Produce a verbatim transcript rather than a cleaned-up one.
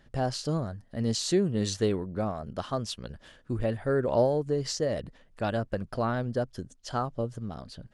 passed on, and as soon as they were gone, the huntsman, who had heard all they said, got up and climbed up to the top of the mountain.